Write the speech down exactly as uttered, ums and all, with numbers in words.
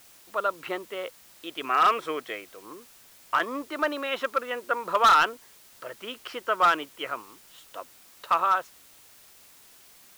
उपलभ्यन्ते इति मां सूचयितुम् अन्तिमनिमेषपर्यन्तं भवान् प्रतीक्षितवान् इत्यहं स्तब्धः अस्मि।